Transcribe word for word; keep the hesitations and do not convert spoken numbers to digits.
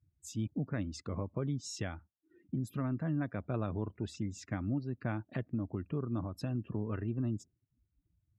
produkcji ukraińskiego Polissia. Instrumentalna kapela hurtu Silska Muzyka Etnokulturnego Centru Rivneńskiego